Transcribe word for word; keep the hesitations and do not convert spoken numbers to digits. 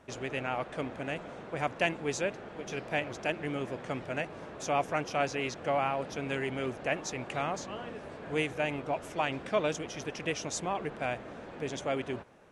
Within our company, we have Dent Wizard, which is a paintless dent removal company. So our franchisees go out and they remove dents in cars. We've then got Flying Colours, which is the traditional smart repair business where we do